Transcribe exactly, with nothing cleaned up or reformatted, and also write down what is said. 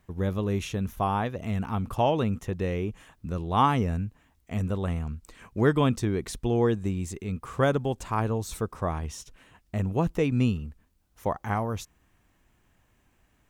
Revelation five, and I'm calling today The Lion and the Lamb. We're going to explore these incredible titles for Christ and what they mean for our